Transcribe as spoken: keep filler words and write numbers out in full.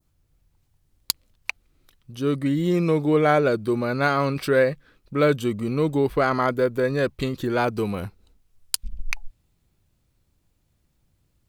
Dzogoe ʋi nogo la le dome na antrɔe kple dzogoe nogo ƒe amadede nye pinki la dome.